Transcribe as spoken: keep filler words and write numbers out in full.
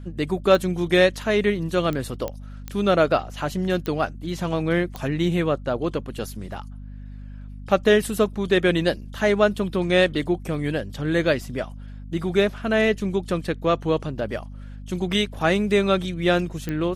미국과 중국의 차이를 인정하면서도 두 나라가 사십 년 동안 이 상황을 관리해왔다고 덧붙였습니다. 파텔 수석 부대변인은 타이완 총통의 미국 경유는 전례가 있으며 미국의 하나의 중국 정책과 부합한다며 중국이 과잉 대응하기 위한 구실로